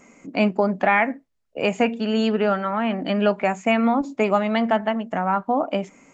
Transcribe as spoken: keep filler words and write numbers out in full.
encontrar ese equilibrio, ¿no? En, en lo que hacemos. Te digo, a mí me encanta mi trabajo, es